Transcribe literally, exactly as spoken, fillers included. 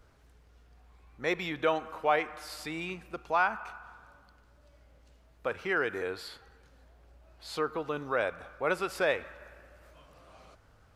Maybe you don't quite see the plaque, but here it is, circled in red. What does it say?